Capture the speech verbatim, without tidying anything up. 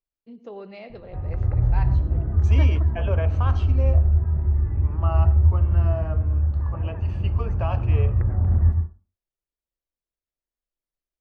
Mentone dovrebbe essere facile. Sì, allora è facile, ma con, ehm, con la difficoltà che